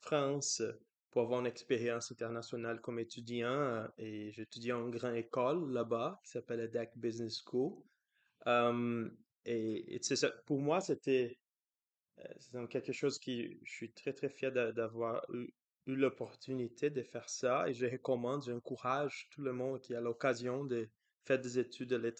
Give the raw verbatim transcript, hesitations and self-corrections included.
France pour avoir une expérience internationale comme étudiant et j'étudie en grande école là-bas qui s'appelle la D A C Business School. Um, et, et c'est ça, pour moi, c'était euh, c'est donc quelque chose qui je suis très très fier d'a- d'avoir eu, eu l'opportunité de faire ça et je recommande, j'encourage tout le monde qui a l'occasion de faire des études à l'étranger